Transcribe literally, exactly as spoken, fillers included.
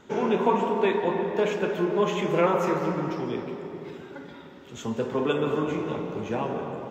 Szczególnie chodzi tutaj o też te trudności w relacjach z drugim człowiekiem. To są te problemy w rodzinach, podziały,